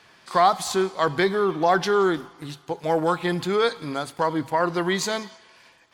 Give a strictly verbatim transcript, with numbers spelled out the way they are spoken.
crops are bigger, larger, he's put more work into it, and that's probably part of the reason.